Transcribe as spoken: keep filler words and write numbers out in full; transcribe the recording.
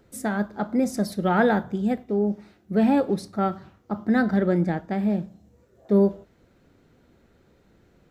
साथ अपने ससुराल आती है तो वह उसका अपना घर बन जाता है। तो